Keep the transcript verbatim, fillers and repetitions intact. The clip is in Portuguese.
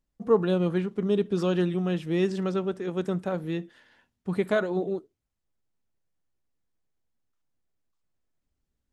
problema. Eu vejo o primeiro episódio ali umas vezes, mas eu vou, te- eu vou tentar ver. Porque, cara, o, o-